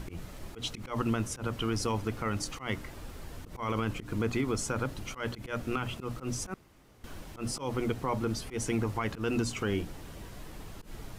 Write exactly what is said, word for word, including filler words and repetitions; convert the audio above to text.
which the government set up to resolve the current strike. The parliamentary committee was set up to try to get national consensus on solving the problems facing the vital industry.